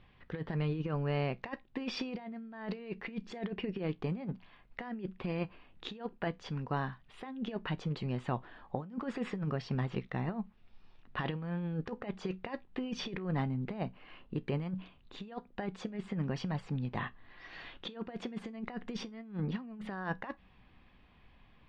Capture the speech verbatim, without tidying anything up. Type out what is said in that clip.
그렇다면 이 경우에 깍듯이라는 말을 글자로 표기할 때는 까 밑에 기역 받침과 쌍기역 받침 중에서 어느 것을 쓰는 것이 맞을까요? 발음은 똑같이 깍듯이로 나는데 이때는 기역 받침을 쓰는 것이 맞습니다. 기역 받침을 쓰는 깍듯이는 형용사 깍